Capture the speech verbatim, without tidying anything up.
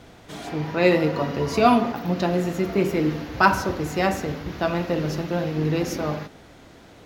sus redes de contención. Muchas veces este es el paso que se hace justamente en los centros de ingreso